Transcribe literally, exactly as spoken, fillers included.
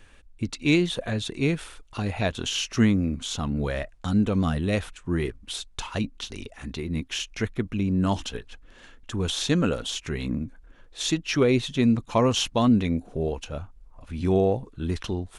It is as if I had a string somewhere under my left ribs tightly and inextricably knotted to a similar string situated in the corresponding quarter of your little